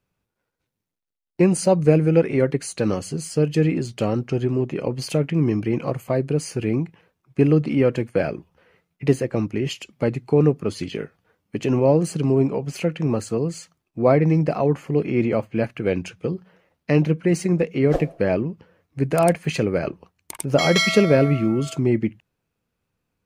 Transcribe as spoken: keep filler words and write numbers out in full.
In subvalvular aortic stenosis, surgery is done to remove the obstructing membrane or fibrous ring below the aortic valve. It is accomplished by the Kono procedure, which involves removing obstructing muscles, widening the outflow area of left ventricle, and replacing the aortic valve with the artificial valve. The artificial valve used may be